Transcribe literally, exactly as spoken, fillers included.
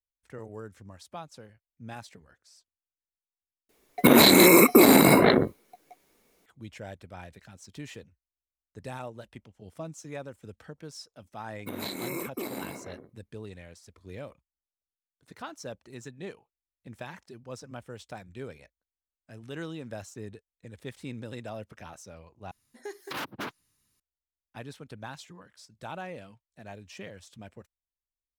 After a word from our sponsor, Masterworks. We tried to buy the Constitution. The DAO let people pull funds together for the purpose of buying the untouchable asset that billionaires typically own. But the concept isn't new. In fact, it wasn't my first time doing it. I literally invested in a fifteen million dollars Picasso last I just went to masterworks dot io and added shares to my portfolio.